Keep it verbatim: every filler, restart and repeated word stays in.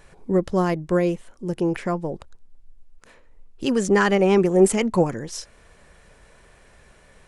replied Braith, looking troubled. He was not at ambulance headquarters.